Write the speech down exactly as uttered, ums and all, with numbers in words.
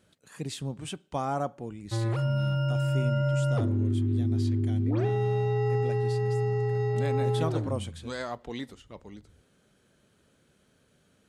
χρησιμοποιούσε πάρα πολύ συχνά τα theme του Star Wars για να σε κάνει να εμπλακείς συναισθηματικά. Ναι, ναι, δεν ξέρω αν το πρόσεξες. Ε, απολύτως, απολύτως.